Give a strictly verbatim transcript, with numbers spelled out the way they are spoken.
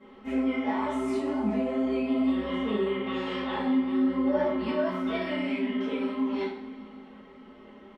Lost to believe I know what you're thinking.